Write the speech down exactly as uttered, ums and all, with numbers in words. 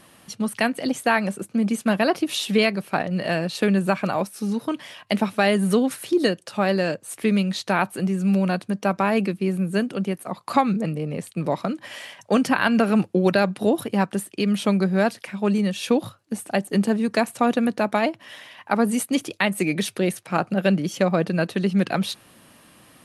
Ich muss ganz ehrlich sagen, es ist mir diesmal relativ schwer gefallen, äh, schöne Sachen auszusuchen, einfach weil so viele tolle Streaming-Starts in diesem Monat mit dabei gewesen sind und jetzt auch kommen in den nächsten Wochen. Unter anderem Oderbruch, ihr habt es eben schon gehört, Caroline Schuch ist als Interviewgast heute mit dabei, aber sie ist nicht die einzige Gesprächspartnerin, die ich hier heute natürlich mit am Start